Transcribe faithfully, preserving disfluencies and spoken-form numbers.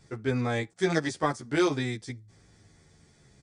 have been like feeling a responsibility to